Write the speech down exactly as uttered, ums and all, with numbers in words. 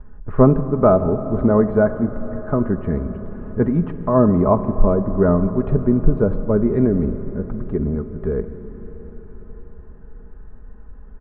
The front of the battle was now exactly counterchanged, that each army occupied the ground which had been possessed by the enemy at the beginning of the day.